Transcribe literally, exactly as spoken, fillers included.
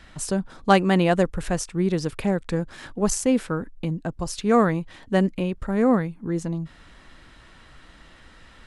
like many other professed readers of character, was safer in a posteriori than a priori reasoning.